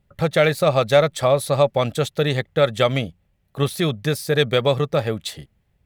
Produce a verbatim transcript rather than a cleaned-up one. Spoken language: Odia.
ଅଠଚାଳିଶ ହଜାର ଛଅଶହ ପଞ୍ଚସ୍ତରୀ ହେକ୍ଟର ଜମି କୃଷି ଉଦ୍ଦେଶ୍ୟରେ ବ୍ୟବହୃତ ହେଉଛି ।